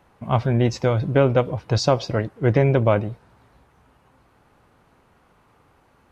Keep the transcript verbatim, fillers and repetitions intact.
often leads to a buildup of the substrate within the body.